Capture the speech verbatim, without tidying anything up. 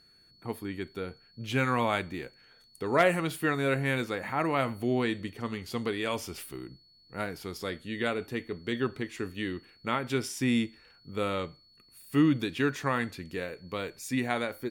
hopefully you get the general idea. The right hemisphere, on the other hand, is like, how do I avoid becoming somebody else's food, right? So it's like you got to take a bigger picture view, not just see the food that you're trying to get, but see how that fits